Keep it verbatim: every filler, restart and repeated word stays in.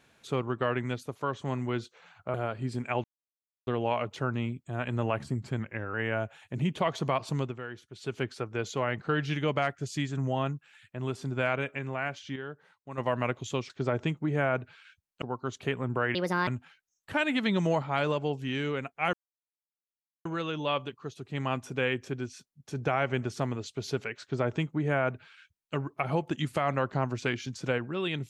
regarding this. The first one was uh, he's an elder law attorney uh, in the Lexington area, and he talks about some of the very specifics of this. So I encourage you to go back to season one and listen to that. And last year, one of our medical social, because I think we had the workers, Caitlin Brady, he was on, kind of giving a more high level view. And I really love that Crystal came on today to dis- to dive into some of the specifics, because I think we had, a, I hope that you found our conversation today really in,